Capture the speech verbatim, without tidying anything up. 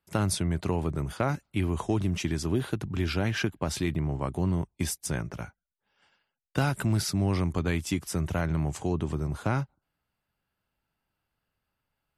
станцию метро ВДНХ и выходим через выход, ближайший к последнему вагону из центра. Так мы сможем подойти к центральному входу ВДНХ